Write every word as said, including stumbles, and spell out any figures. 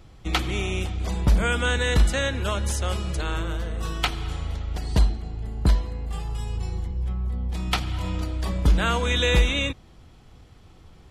Me, permanent and not sometimes. Now we lay in